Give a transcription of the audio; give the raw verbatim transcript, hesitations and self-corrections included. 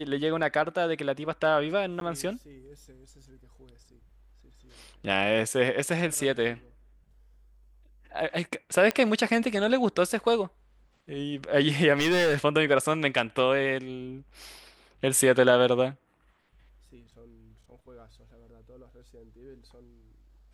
le llega una carta de que la tipa estaba viva en una mansión. Sí, ese, ese es el que jugué, sí. Sí, sí. Ya, ese, ese es el Ese lo siete. tengo. Hay- hay que- ¿Sabes que hay mucha gente que no le gustó ese juego? Y, y a mí de fondo de mi corazón me encantó el, el siete, la verdad. Sí, son, son juegazos, la verdad. Todos los Resident Evil son